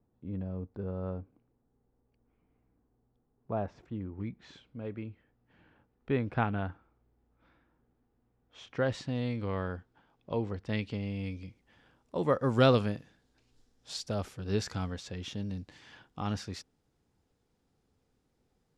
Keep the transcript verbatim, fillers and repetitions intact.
you know, the last few weeks maybe been kind of stressing or overthinking over irrelevant stuff for this conversation, and honestly